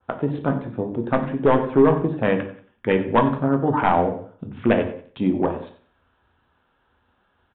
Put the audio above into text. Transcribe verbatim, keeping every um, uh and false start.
At this spectacle, the country dog threw up his head, gave one terrible howl, and fled due west.